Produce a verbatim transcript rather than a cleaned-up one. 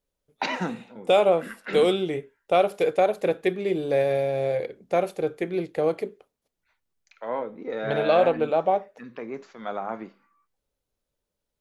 قول. تعرف تقول لي تعرف ت- تعرف ترتب لي ال... تعرف ترتب لي الكواكب اه دي من الأقرب آه، للأبعد؟ انت جيت في ملعبي.